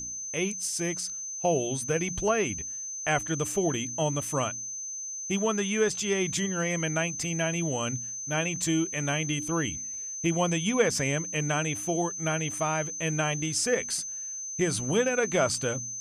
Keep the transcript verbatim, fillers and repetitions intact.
eighty-six holes that he played after the forty on the front. He won the U S G A Junior Am in nineteen ninety-one, ninety-two, and ninety-three. He won the U S Am in ninety-four, ninety-five, and ninety-six. His win at Augusta